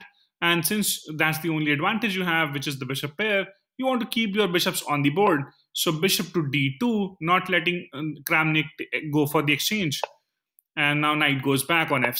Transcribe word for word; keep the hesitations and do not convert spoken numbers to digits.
And since that's the only advantage you have, which is the bishop pair, you want to keep your bishops on the board. So bishop to d two, not letting Kramnik go for the exchange. And now knight goes back on f